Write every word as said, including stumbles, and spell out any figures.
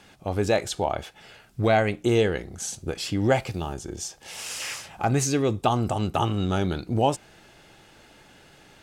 of his ex-wife wearing earrings that she recognises. And this is a real dun dun dun moment. Was